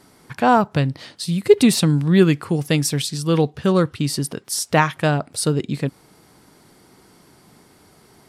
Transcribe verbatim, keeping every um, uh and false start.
up. And so you could do some really cool things. There's these little pillar pieces that stack up so that you can